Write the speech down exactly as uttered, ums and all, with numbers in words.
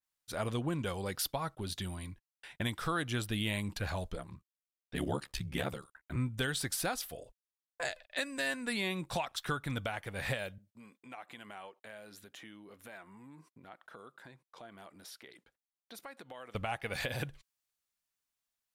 out of the window like Spock was doing and encourages the Yang to help him. They work together, and they're successful. And then the Yang clocks Kirk in the back of the head, knocking him out as the two of them, not Kirk, climb out and escape. Despite the bar to the back of the head,